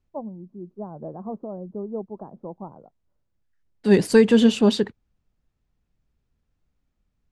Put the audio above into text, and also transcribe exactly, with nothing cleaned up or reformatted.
蹦一句这样的，然后所有人就又不敢说话了。对，所以就是说是